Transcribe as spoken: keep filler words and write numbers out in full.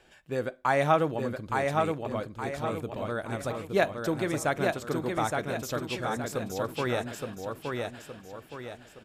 I had a woman complain to me about the color of the butter, and I was like, yeah, don't give me a second, I'm just going to go back and start tracking some more for you.